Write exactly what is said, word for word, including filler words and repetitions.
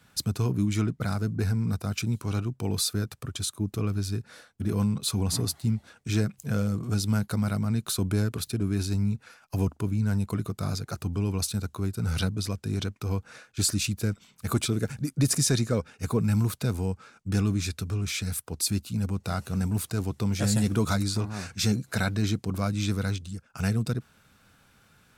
jsme toho využili právě během natáčení pořadu Polosvět pro Českou televizi, kdy on souhlasil s tím, že vezme kameramany k sobě prostě do vězení a odpoví na několik otázek. A to bylo vlastně takový ten hřeb, zlatý hřeb toho, že slyšíte jako člověka. Vždycky se říkalo, jako nemluvte o Bělovi, že to byl šéf podsvětí nebo tak, nemluvte o tom, že Jasně. někdo hajzl, že krade, že podvádí, že vraždí. A najednou tady